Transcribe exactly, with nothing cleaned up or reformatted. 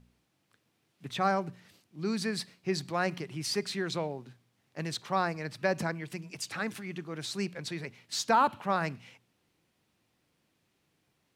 The child loses his blanket. He's six years old and is crying, and it's bedtime. You're thinking, it's time for you to go to sleep. And so you say, stop crying.